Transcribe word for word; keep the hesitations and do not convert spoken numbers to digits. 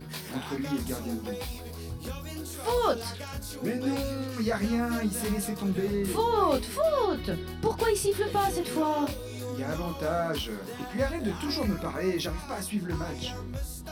entre lui et le gardien de but. Faute! Mais non, y a rien, il s'est laissé tomber. Faute, faute! Pourquoi il siffle pas cette fois? Il y a avantage. Et puis arrête de toujours me parler, j'arrive pas à suivre le match.